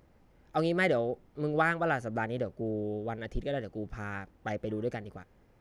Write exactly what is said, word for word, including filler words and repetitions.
เอางี้ไหมเดี๋ยวมึงว่างเวลาสัปดาห์นี้เดี๋ยวกูวันอาทิตย์ก็ได้เดี๋ยวกูพาไปไปดูด้วยกันดีกว่า